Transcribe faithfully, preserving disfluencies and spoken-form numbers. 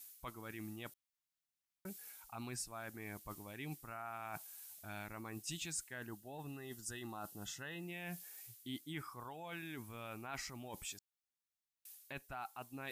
поговорим не про... а мы с вами поговорим про э, романтическое, любовные взаимоотношения и их роль в нашем обществе. Это одна